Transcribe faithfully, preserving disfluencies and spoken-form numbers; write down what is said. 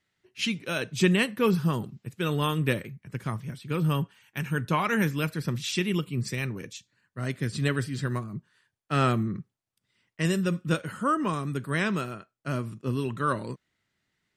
She, uh, Jeanette goes home. It's been a long day at the coffee house. She goes home and her daughter has left her some shitty looking sandwich, right? Cause she never sees her mom. Um, and then the, the, her mom, the grandma of the little girl,